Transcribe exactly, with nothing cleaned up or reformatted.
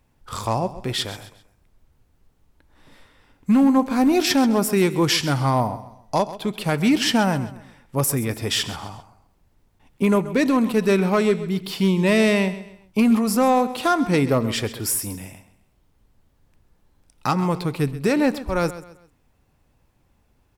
خواب بشن. نون و پنیر شن واسه گشنه ها، آب تو کویر شن واسه تشنه ها. اینو بدون که دلهای بیکینه این روزا کم پیدا میشه تو سینه. اما تو که دلت پر از